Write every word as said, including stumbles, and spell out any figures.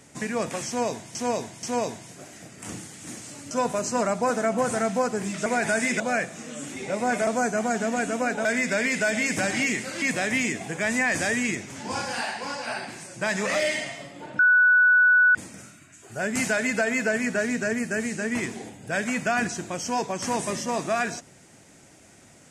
Вперед, пошел, пошел, пошел. Пошел, пошел, работа, работа, работа. Давай, дави, давай. Давай, давай, давай, давай, давай. Дави, дави, дави, дави. И дави, догоняй, дави. Да, не... Дави, дави, дави, дави, дави, дави, дави, дави. Дави дальше, пошел, пошел, пошел, дальше.